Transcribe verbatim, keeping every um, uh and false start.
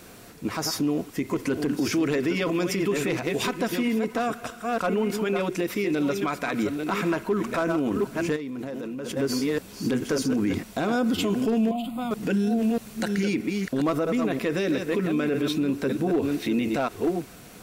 نحسنوا في كتلة الأجور هذه وما نزيدوش فيها. وحتى في نطاق قانون ثمانية وثلاثين اللي سمعت عليه، احنا كل قانون جاي من هذا المجلس نلتزموا به، اما باش نقوموا بالتقييم وماذا بينا كذلك كل ما باش ننتدبوه في نطاق